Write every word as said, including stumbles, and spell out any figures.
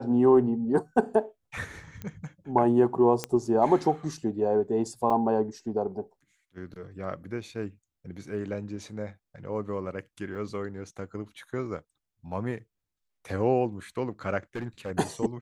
niye oynayayım diyor. Manyak ruh hastası ya. Ama çok güçlüydü ya. Evet, Ace'i falan bayağı güçlüydü harbiden. Duydu. Ya bir de şey hani biz eğlencesine hani hobi olarak giriyoruz, oynuyoruz, takılıp çıkıyoruz da Mami Teo olmuştu oğlum. Karakterin kendisi olmuş